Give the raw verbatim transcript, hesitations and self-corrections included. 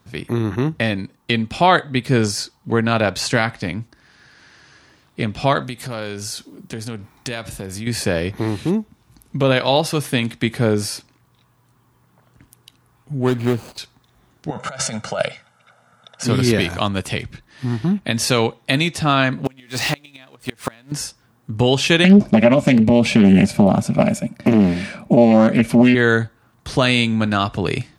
Mm-hmm. And in part because we're not abstracting, in part because there's no depth, as you say, mm-hmm. but I also think because we're just we're pressing play, so to yeah. speak, on the tape. Mm-hmm. And so anytime when you're just hanging out with your friends, bullshitting, like I don't think bullshitting is philosophizing. Mm. Or if we're playing Monopoly,